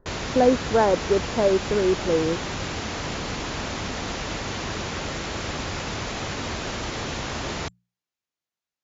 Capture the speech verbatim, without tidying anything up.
Place red with K three, please.